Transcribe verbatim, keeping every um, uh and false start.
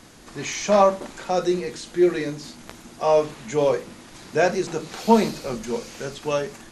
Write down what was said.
the sharp, cutting experience of joy. That is the point of joy. That's why